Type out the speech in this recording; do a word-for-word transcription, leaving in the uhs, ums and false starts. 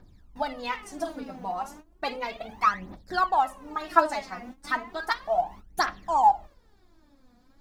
วันนี้ฉันจะคุยกับบอสเป็นไงเป็นกันเพื่อบอสไม่เข้าใจฉันฉันก็จะออกจะออก